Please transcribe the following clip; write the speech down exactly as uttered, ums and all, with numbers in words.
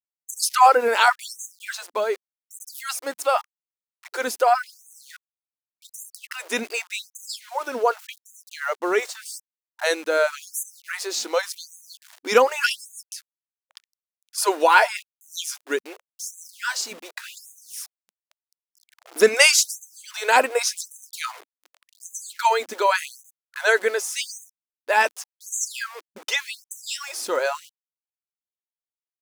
started in our years by Yos Mitzvah. We could have started. We didn't need the more than one year of Bereshis and uh, Bereshis Shemais. We don't need it. So why is it written? Yashi, because the nations, the United Nations, are going to go ahead and they're going to see that giving Israel